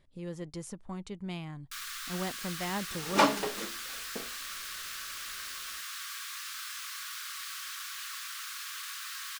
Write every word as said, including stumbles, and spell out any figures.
He was a disappointed man and went from bad to worse.